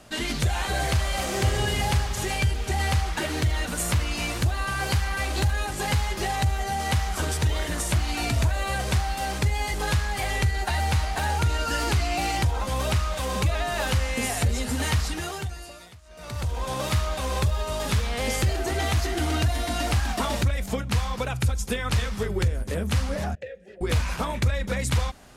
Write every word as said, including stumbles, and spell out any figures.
Down everywhere, everywhere, everywhere. I don't play baseball.